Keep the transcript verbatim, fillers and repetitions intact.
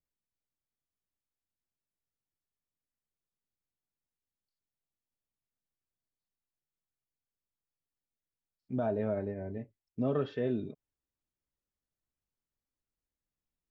Vale, vale, vale. No, Rochelle,